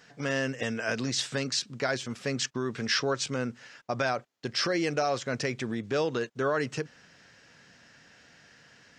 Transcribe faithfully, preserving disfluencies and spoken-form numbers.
and at least Fink's guys from Fink's group and Schwartzman about the trillion dollars it's going to take to rebuild it. They're already tipping.